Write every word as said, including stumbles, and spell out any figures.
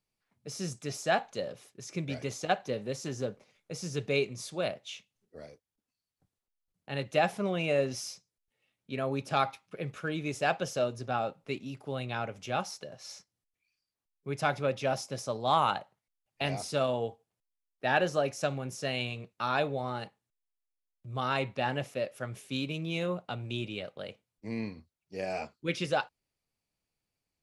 This is deceptive. This can be right. deceptive. This is a this is a bait and switch. Right. And it definitely is, you know, we talked in previous episodes about the equaling out of justice. We talked about justice a lot. And yeah. so that is like someone saying, I want my benefit from feeding you immediately. Mm, yeah. Which is a